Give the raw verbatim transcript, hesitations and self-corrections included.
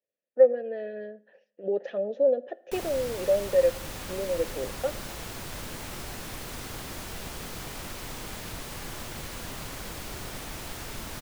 그러면은 뭐 장소는 파티룸 이런 데를 빌리는 게 좋을까?